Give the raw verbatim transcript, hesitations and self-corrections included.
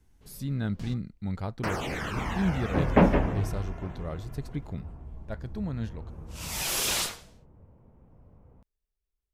obținem prin mâncatul local, indirect, peisajul cultural. Și îți explic cum. Dacă tu mănânci local,